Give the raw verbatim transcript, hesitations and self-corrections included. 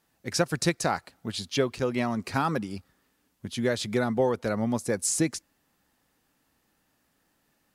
except for TikTok, which is Joe Kilgallen Comedy, which you guys should get on board with that. I'm almost at six.